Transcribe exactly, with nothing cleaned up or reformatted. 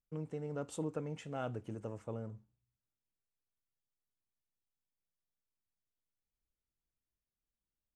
não entendendo absolutamente nada que ele estava falando.